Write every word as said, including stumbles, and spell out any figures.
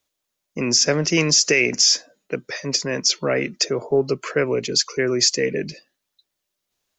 In seventeen states, the petent's right to hold the privilege is clearly stated.